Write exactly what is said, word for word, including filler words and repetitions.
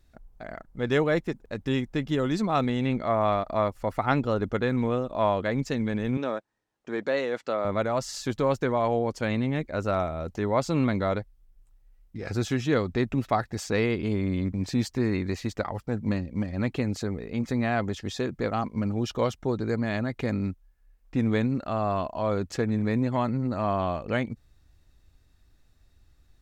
Ja, men det er jo rigtigt, at det, det giver jo lige så meget mening at, at få forankret det på den måde, og ringe til en veninde, og du ved, bagefter, var det også, synes du også, det var hård træning, ikke? Altså, det er jo også sådan, man gør det. Ja, så synes jeg jo, det du faktisk sagde i, den sidste, i det sidste afsnit med, med anerkendelse, en ting er, hvis vi selv bliver ramt, men husk også på det der med at anerkende din ven, og, og tage din ven i hånden, og ring